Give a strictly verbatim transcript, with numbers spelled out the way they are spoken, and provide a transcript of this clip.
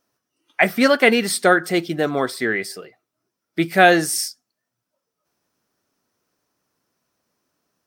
I feel like I need to start taking them more seriously because